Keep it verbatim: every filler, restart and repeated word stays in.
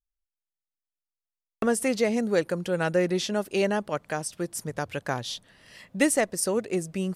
Namaste, Jai Hind. Welcome to another edition of A N I Podcast with Smita Prakash. This episode is being